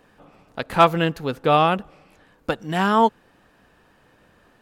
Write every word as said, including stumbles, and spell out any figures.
a covenant with God, but now